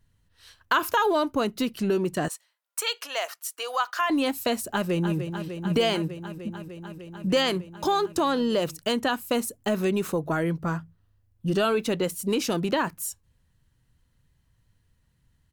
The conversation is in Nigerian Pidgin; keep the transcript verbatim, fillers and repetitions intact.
After one point three kilometers, take left, dey waka near First Avenue, Avenue then, Avenue, Avenue, Avenue, Avenue, then come turn left, enter First Avenue for Gwarinpa. You don reach your destination, be that.